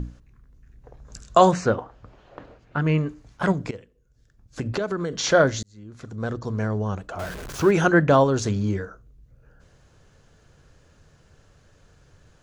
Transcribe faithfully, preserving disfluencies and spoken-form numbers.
Also, I mean, I don't get it. The government charges you for the medical marijuana card, three hundred dollars a year.